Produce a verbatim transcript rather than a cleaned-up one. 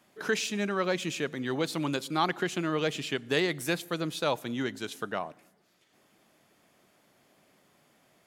Christian in a relationship and you're with someone that's not a Christian in a relationship, they exist for themselves and you exist for God.